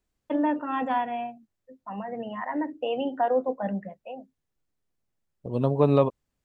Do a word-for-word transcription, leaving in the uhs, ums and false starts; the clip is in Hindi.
अल्लाह कहाँ जा रहे हैं, तो समझ नहीं आ रहा, मैं सेविंग करूँ तो करूँ कैसे। मतलब हमको मतलब